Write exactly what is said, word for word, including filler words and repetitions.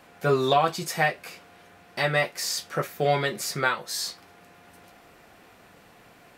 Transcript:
the Logitech M X Performance Mouse.